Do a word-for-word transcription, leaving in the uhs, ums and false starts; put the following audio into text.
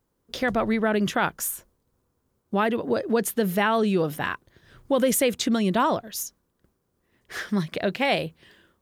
care about rerouting trucks? Why do what, what's the value of that? Well, they saved two million dollars. I'm like, okay,